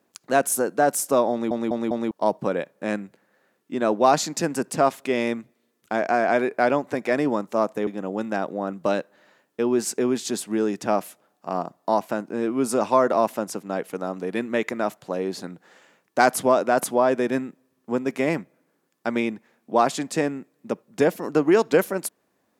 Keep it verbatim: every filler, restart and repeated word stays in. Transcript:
That's the, that's the only only only only I'll put it. And you know, Washington's a tough game. I I I don't think anyone thought they were going to win that one, but it was it was just really tough. Uh, offense. It was a hard offensive night for them. They didn't make enough plays, and that's why that's why they didn't win the game. I mean, Washington. The different, the real difference